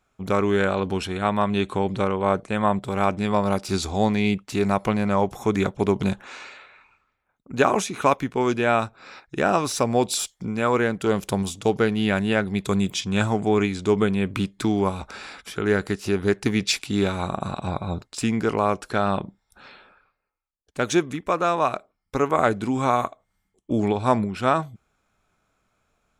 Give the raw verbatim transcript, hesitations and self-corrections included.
obdaruje, alebo že ja mám niekoho obdarovať, nemám to rád, nemám rád tie zhony, tie naplnené obchody a podobne. Ďalší chlapi povedia, ja sa moc neorientujem v tom zdobení a nejak mi to nič nehovorí, zdobenie bytu a všelijaké tie vetvičky a, a, a cingerlátka. Takže vypadáva prvá aj druhá úloha muža.